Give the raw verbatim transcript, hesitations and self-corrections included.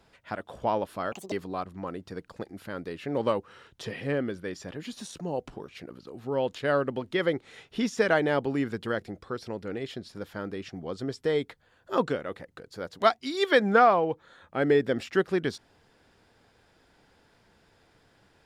had a qualifier. He gave a lot of money to the Clinton Foundation, although to him, as they said, it was just a small portion of his overall charitable giving. He said, I now believe that directing personal donations to the foundation was a mistake. Oh, good. Okay, good. So that's, well, even though I made them strictly to